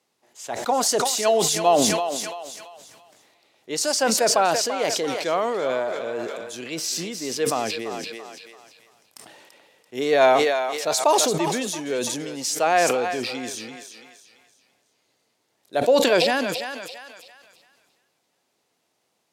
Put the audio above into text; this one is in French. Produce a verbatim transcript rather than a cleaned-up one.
Sa conception du monde. Et ça, ça me fait penser à quelqu'un euh, euh, du récit des Évangiles. Et euh, ça se passe au début du, du ministère de Jésus. L'apôtre Jean